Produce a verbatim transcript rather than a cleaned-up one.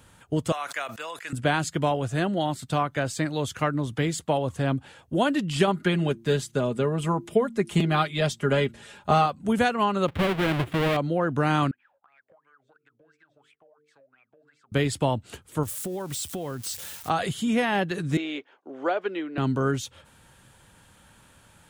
We'll talk uh, Billikens basketball with him. We'll also talk uh, Saint Louis Cardinals baseball with him. Wanted to jump in with this, though. There was a report that came out yesterday. Uh, we've had him on in the program before, uh, Maury Brown, baseball for Forbes Sports. Uh, he had the revenue numbers